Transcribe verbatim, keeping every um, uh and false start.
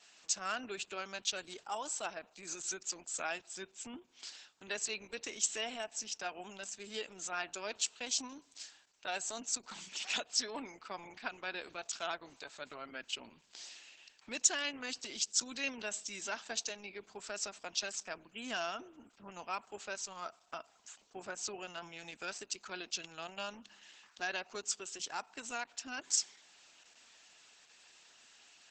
durch Dolmetscher, die außerhalb dieses Sitzungssaals sitzen. Und deswegen bitte ich sehr herzlich darum, dass wir hier im Saal Deutsch sprechen, da es sonst zu Komplikationen kommen kann bei der Übertragung der Verdolmetschung. Mitteilen möchte ich zudem, dass die Sachverständige Professor Francesca Bria, Honorarprofessorin am University College in London, leider kurzfristig abgesagt hat.